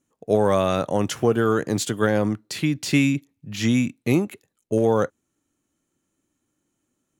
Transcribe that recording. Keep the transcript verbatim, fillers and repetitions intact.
or uh, on Twitter, Instagram, T T G Incorporated, or